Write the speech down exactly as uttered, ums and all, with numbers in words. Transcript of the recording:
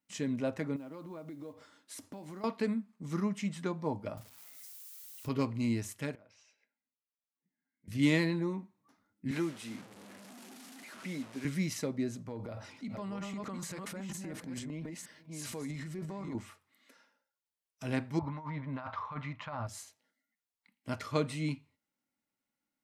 czym dla tego narodu, aby go z powrotem wrócić do Boga. Podobnie jest teraz. Wielu ludzi kpi, drwi sobie z Boga i ponosi konsekwencje później swoich wyborów. Ale Bóg mówi, nadchodzi czas. Nadchodzi